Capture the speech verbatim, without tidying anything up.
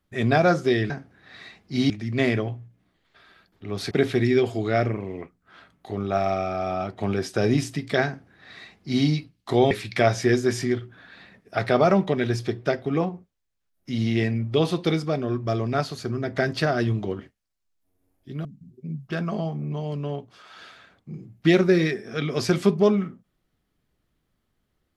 En aras de la y el dinero, los he preferido jugar con la, con la estadística y con eficacia. Es decir, acabaron con el espectáculo y en dos o tres bano- balonazos en una cancha hay un gol. Y no, ya no, no, no, pierde, o sea, el fútbol